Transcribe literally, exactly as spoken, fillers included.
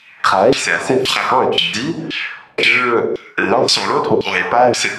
travail, c'est assez frappant et tu te dis que l'un sans l'autre, on pourrait pas cette